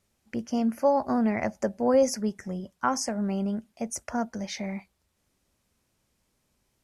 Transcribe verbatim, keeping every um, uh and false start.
became full owner of "The Boys Weekly", also remaining its publisher.